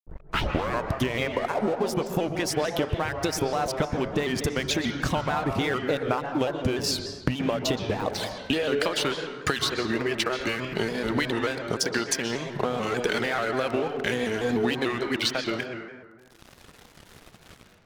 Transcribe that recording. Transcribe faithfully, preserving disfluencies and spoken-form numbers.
Up game. What was the focus like in practice the last couple of days to make sure you come out here and not let this be much in doubt? Yeah, the coach preached that it was going to be a trap game, and we knew that. That's a good team uh, at the N A I A level, and we knew that we just had to